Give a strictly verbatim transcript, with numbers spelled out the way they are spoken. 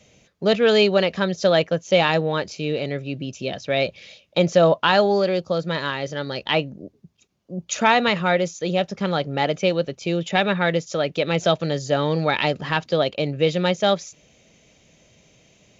literally when it comes to like, let's say I want to interview B T S, right? And so I will literally close my eyes and I'm like, I try my hardest. You have to kind of like meditate with it too. Try my hardest to like get myself in a zone where I have to like envision myself